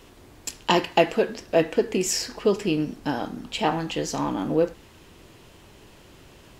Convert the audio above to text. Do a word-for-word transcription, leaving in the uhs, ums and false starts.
I, I put I put these quilting um, challenges on on Whip.